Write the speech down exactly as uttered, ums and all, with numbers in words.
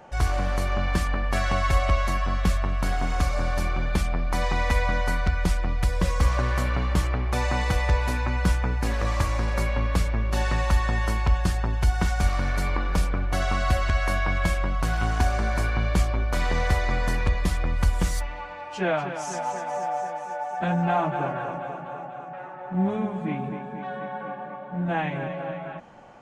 Just another movie night.